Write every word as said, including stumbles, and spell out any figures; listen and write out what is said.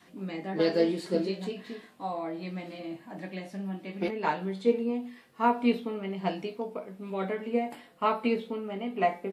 मैदा मैदा use कर लीजिए। ठीक ठीक। और ये मैंने अदरक लहसुन वन टेबल लाल मिर्चें लिए, हाफ टी स्पून मैंने हल्दी को पाउडर लिया है, हाफ टी स्पून मैंने ब्लैक पेपर